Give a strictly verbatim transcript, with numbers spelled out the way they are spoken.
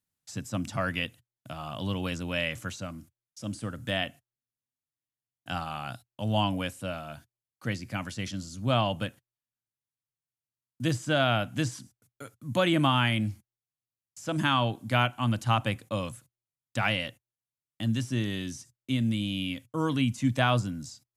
at some target uh, a little ways away for some some sort of bet, uh, along with uh, crazy conversations as well. But this uh, this buddy of mine somehow got on the topic of diet, and this is in the early two thousands.